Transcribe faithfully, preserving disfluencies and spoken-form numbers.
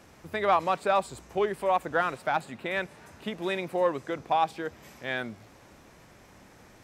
Don't think about much else, just pull your foot off the ground as fast as you can, keep leaning forward with good posture, and